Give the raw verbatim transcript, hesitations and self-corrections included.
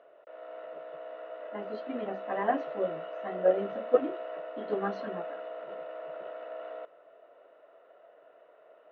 Las dos primeras paradas fueron San Lorenzo College y Tommaso Napa.